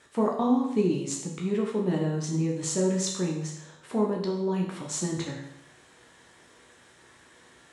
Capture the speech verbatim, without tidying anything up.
For all these, the beautiful meadows near the Soda Springs form a delightful center.